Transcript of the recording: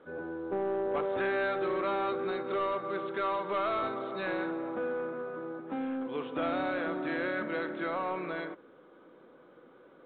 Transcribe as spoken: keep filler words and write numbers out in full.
По следу разных троп искал во сне, блуждая в дебрях темных.